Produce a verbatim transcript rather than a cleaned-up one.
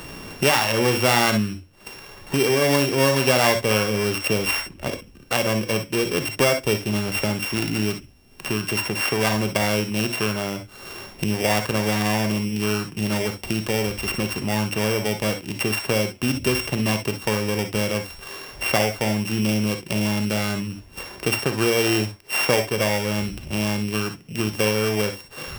Yeah, it was, um, when we, when we got out there, it was just, I, I don't, it, it, it's breathtaking in a sense. You, you, you're just surrounded by nature, and, uh, and you're walking around, and you're, you know, with people. It just makes it more enjoyable, but you just uh, be disconnected for a little bit of cell phones, you name it, and um, just to really soak it all in. And you're you're there with